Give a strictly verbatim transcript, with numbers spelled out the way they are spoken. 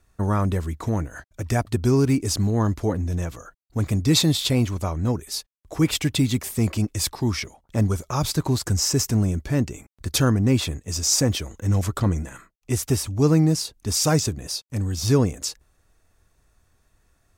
around every corner, adaptability is more important than ever. When conditions change without notice, quick strategic thinking is crucial. And with obstacles consistently impending, determination is essential in overcoming them. It's this willingness, decisiveness, and resilience